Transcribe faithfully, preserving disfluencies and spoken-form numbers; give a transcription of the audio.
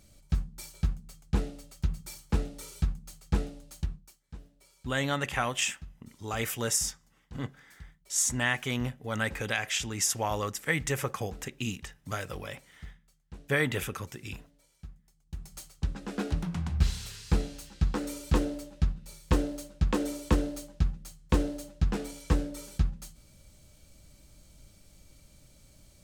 Laying on the couch, lifeless, snacking when I could actually swallow. It's very difficult to eat, by the way. Very difficult to eat.